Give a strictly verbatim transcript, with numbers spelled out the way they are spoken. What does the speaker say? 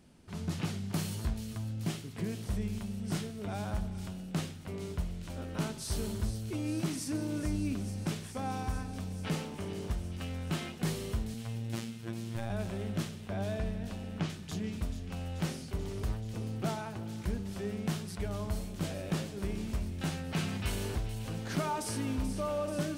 The good things in life are not so easily defined, and having bad dreams about good things gone badly, crossing borders